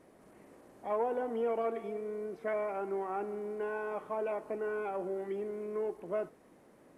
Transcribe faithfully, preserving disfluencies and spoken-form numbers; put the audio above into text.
أولم ير الإنسان أنا خلقناه من نطفة